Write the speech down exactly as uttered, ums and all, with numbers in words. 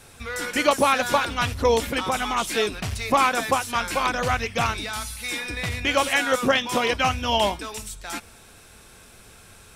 Big up all the Batman crew, Flip on the Massive, Father Batman, Father Radigan. Big up Henry Prento, you don't know.